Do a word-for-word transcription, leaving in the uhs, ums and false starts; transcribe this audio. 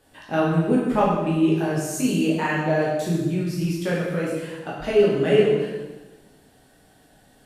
Uh, we would probably uh, see, and uh, to use his turn of phrase, a pale male